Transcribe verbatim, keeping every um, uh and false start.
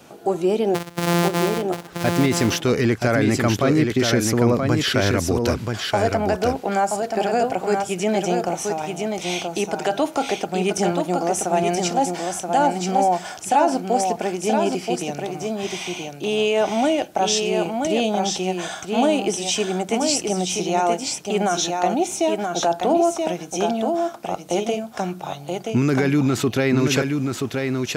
Уверенно, уверенно. Отметим, что электоральной кампании предшествовала большая работа. Большая а в этом работа. году у нас а впервые проходит единый день голосования. И подготовка к этому единому дню голосования началась давно, сразу после проведения референдума. И мы прошли тренинги, мы изучили методические материалы, и наша комиссия готова к проведению этой кампании. Многолюдно с утра и на